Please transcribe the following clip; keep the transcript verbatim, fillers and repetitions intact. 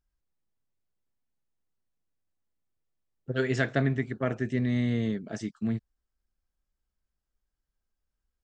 Pero exactamente qué parte tiene así como...